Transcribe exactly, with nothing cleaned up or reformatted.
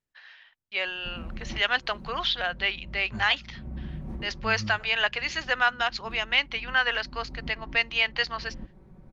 y el que se llama el Tom Cruise, la Day, Day Night. Después también la que dices de Mad Max, obviamente, y una de las cosas que tengo pendientes, no sé